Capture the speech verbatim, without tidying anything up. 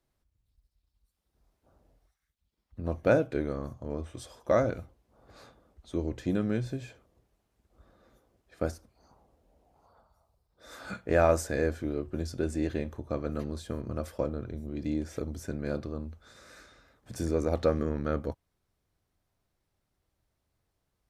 Not bad, Digga, aber es ist auch geil. So routinemäßig. Ich weiß, ja, safe. Bin ich so der Seriengucker, wenn, dann muss ich mal mit meiner Freundin irgendwie, die ist da ein bisschen mehr drin. Beziehungsweise hat da immer mehr Bock.